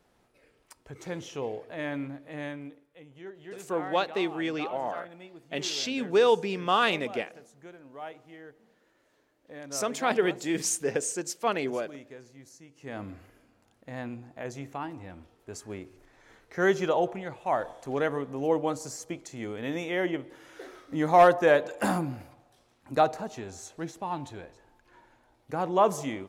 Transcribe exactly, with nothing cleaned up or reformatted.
potential and and, and your, your for what God. they really God's are. And she and will be mine so again. That's good and right here. And, uh, Some try to reduce this. It's funny this what. This week as you seek Him and as you find Him this week. Encourage you to open your heart to whatever the Lord wants to speak to you. In any area of your heart that God touches, respond to it. God loves you.